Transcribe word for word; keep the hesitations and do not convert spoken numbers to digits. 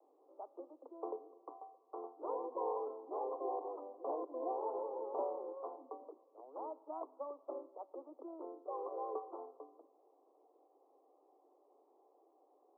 Got to the king. No more, no more, no more. Don't let your soul say, got to the king. Don't let